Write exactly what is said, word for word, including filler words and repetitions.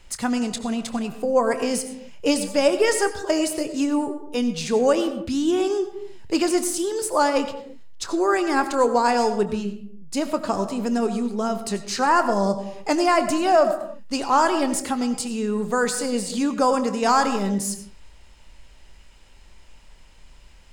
it's coming in twenty twenty-four. Is, is Vegas a place that you enjoy being? Because it seems like touring after a while would be difficult, even though you love to travel. And the idea of the audience coming to you versus you going to the audience,